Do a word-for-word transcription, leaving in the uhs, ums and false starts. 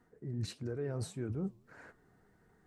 ilişkilere yansıyordu.